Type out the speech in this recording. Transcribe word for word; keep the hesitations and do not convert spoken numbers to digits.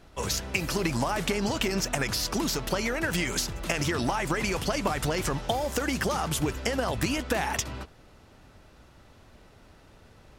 Including live game look-ins and exclusive player interviews. And hear live radio play-by-play from all thirty clubs with M L B at Bat.